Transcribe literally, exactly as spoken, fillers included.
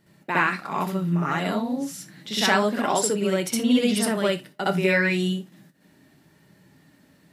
back off of Miles. T'Challa could also be, like, to me, they just have, like, a very